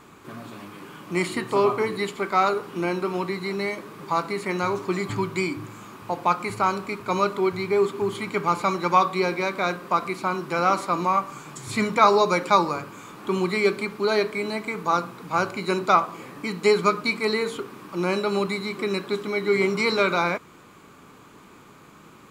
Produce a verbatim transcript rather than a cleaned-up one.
कहना चाहेंगे? निश्चित तौर पे जिस प्रकार नरेंद्र मोदी जी ने भारतीय सेना को खुली छूट दी और पाकिस्तान की कमर तोड़ दी गई, उसको उसी के भाषा में जवाब दिया गया कि आज पाकिस्तान डरा समा सिमटा हुआ बैठा हुआ है। तो मुझे यकीन पूरा यकीन है कि भारत भारत की जनता इस देशभक्ति के लिए नरेंद्र मोदी जी के नेतृत्व में जो एनडीए लड़ रहा है